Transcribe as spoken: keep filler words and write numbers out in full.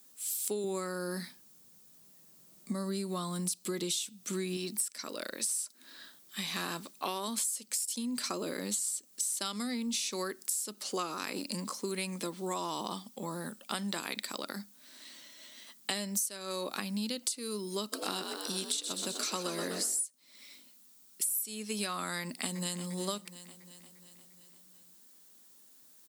for Marie Wallens British Breeds colors. I have all sixteen colors. Some are in short supply, including the raw or undyed color. And so I needed to look up each of the colors, see the yarn, and then look